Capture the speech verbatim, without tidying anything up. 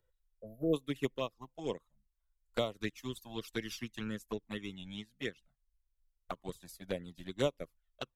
В воздухе пахло порохом. Каждый чувствовал, что решительное столкновение неизбежно. А после свидания делегатов